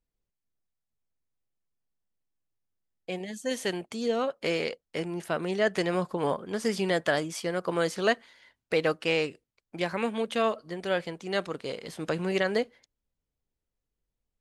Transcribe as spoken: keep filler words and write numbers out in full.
En ese sentido, eh, en mi familia tenemos como, no sé si una tradición o cómo decirle, pero que viajamos mucho dentro de Argentina porque es un país muy grande